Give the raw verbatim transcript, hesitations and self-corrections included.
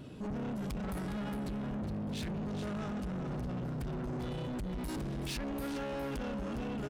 Shangri-La, Shangri-La, Shangri-La,